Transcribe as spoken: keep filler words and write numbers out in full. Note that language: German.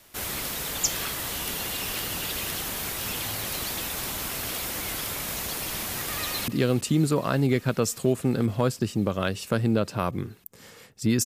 Ihrem Team so einige Katastrophen im häuslichen Bereich verhindert haben. Sie ist